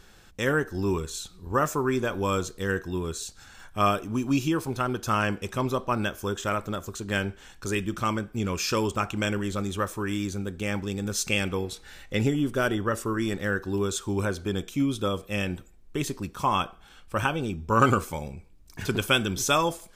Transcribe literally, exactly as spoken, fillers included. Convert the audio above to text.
Eric Lewis, referee that was Eric Lewis. Uh, we, we hear from time to time, it comes up on Netflix. Shout out to Netflix again, because they do comment, you know, shows, documentaries on these referees and the gambling and the scandals. And here you've got a referee in Eric Lewis who has been accused of and basically caught for having a burner phone to defend himself